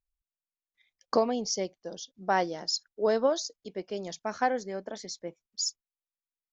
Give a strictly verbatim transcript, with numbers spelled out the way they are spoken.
Come insectos, bayas, huevos y pequeños pájaros de otras especies.